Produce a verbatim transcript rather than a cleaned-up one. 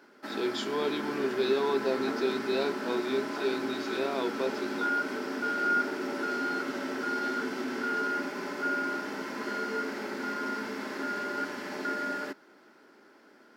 Sexuari buruz gehiagotan hitz egiteak audientzia-indizea aupatzen du.